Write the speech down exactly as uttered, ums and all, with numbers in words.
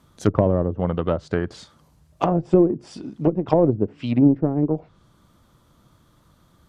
So Colorado is one of the best states. Uh, so it's what they call it is the feeding triangle.